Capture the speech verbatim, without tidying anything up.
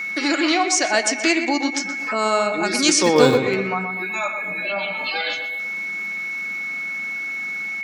Вернемся, а теперь будут э, огни святого Вильма.